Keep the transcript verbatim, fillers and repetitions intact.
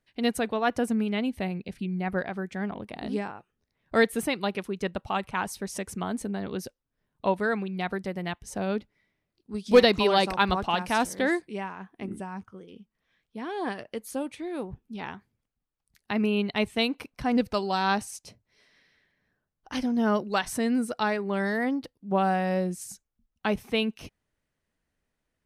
And it's like, well, that doesn't mean anything if you never ever journal again. Yeah. Or it's the same, like if we did the podcast for six months and then it was over and we never did an episode, we would I be like, I'm a podcaster? Yeah, exactly. Yeah, it's so true. Yeah. I mean, I think kind of the last, I don't know, lessons I learned was, I think